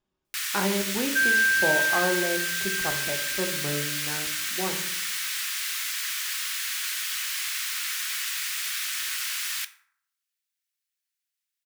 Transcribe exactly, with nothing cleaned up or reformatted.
I am waiting for Arlen to come back from Marina One.